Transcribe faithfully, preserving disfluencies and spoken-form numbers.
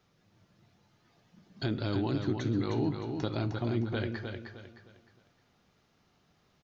And I want you to know that I'm coming back.